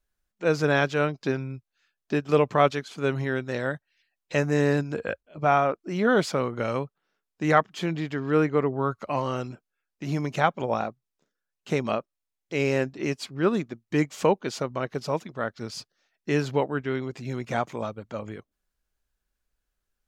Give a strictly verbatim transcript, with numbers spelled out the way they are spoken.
as an adjunct and did little projects for them here and there. And then about a year or so ago, the opportunity to really go to work on the Human Capital Lab came up. And it's really the big focus of my consulting practice is what we're doing with the Human Capital Lab at Bellevue.